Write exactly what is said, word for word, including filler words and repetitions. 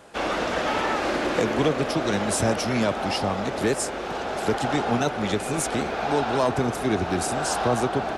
E, burada çok önemli Selçuk'un yaptığı şu hamle pres. Rakibi oynatmayacaksınız ki bol bol alternatif üretebilirsiniz. Fazla top